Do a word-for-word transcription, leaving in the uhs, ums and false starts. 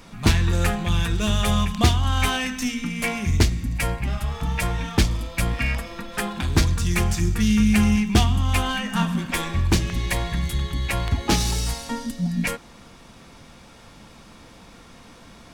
My love, my love, my dear, I want you to be my African queen.